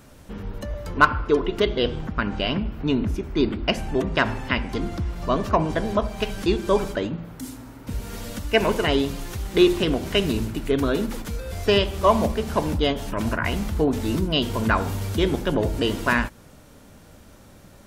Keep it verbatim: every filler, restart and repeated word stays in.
Mặc dù thiết kế đẹp, hoành tráng nhưng Citroen S bốn trăm hai không chín vẫn không đánh mất các yếu tố thực tiễn. Cái mẫu xe này đi theo một khái niệm thiết kế mới. Xe có một cái không gian rộng rãi phô diễn ngay phần đầu với một cái bộ đèn pha